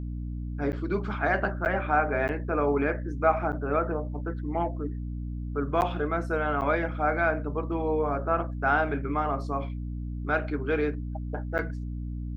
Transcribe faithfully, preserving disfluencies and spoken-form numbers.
هيفيدوك في حياتك في اي حاجه. يعني انت لو لعبت سباحه، انت دلوقتي لو اتحطيت في موقف في البحر مثلا او اي حاجه، انت برضو هتعرف تتعامل بمعنى صح. مركب غرقت، تحتاج